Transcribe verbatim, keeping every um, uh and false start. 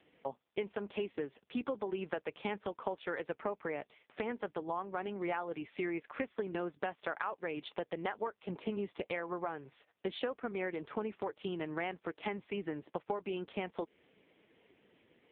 In some cases, people believe that the cancel culture is appropriate. Fans of the long-running reality series Chrisley Knows Best are outraged that the network continues to air reruns. The show premiered in twenty fourteen and ran for ten seasons before being canceled.